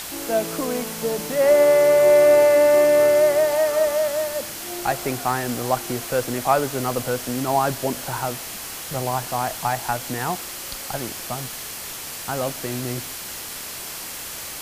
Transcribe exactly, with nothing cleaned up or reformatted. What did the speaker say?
The quick, the dead. I think I am the luckiest person. If I was another person, you know, I'd want to have the life I, I have now. I think it's fun. I love being me.